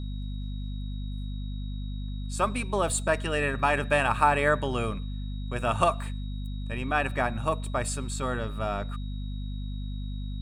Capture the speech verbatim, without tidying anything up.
Some people have speculated it might have been a hot air balloon with a hook, that he might have gotten hooked by some sort of uh,